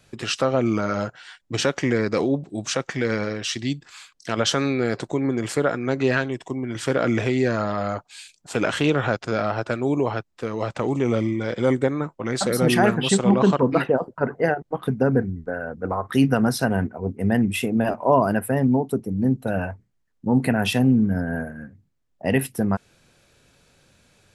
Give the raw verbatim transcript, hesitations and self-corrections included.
بتشتغل آه، بشكل دؤوب وبشكل آه، شديد علشان تكون من الفرق الناجية، يعني تكون من الفرقة اللي هي في الأخير هت هتنول وهت وهتؤول إلى ال- إلى الجنة وليس بس إلى مش عارف يا شيخ، المصير ممكن الآخر. توضح لي اكتر ايه علاقة ده بال- بالعقيدة مثلا او الايمان بشيء ما؟ اه انا فاهم نقطة ان انت ممكن عشان آه، عرفت